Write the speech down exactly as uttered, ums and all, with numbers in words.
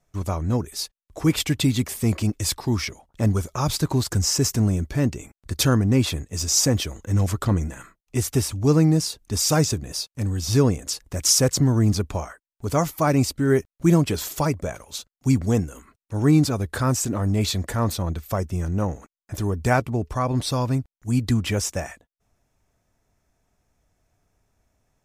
without notice. Quick strategic thinking is crucial, and with obstacles consistently impending, determination is essential in overcoming them. It's this willingness, decisiveness, and resilience that sets Marines apart. With our fighting spirit, we don't just fight battles, we win them. Marines are the constant our nation counts on to fight the unknown, and through adaptable problem solving, we do just that.